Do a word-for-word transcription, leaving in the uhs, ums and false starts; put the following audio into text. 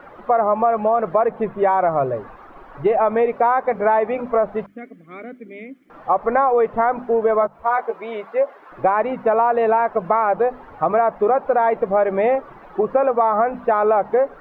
पर हमर मन बड़ खिसिया रहल है जे अमेरिका के ड्राइविंग प्रशिक्षक भारत में अपना ओहिठाम कुव्यवस्था के बीच गाड़ी चला लेला के बाद हमरा तुरंत रात भर में कुशल वाहन चालक